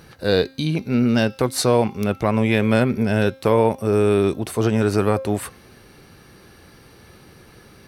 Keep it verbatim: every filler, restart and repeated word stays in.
I to, co planujemy, to utworzenie rezerwatów